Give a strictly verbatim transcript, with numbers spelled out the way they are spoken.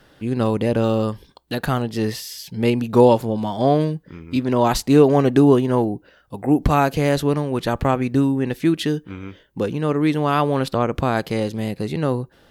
you know, that uh that kind of just made me go off on my own. Mm-hmm. Even though I still want to do a you know a group podcast with them, which I probably do in the future. Mm-hmm. But you know the reason why I want to start a podcast, man, because you know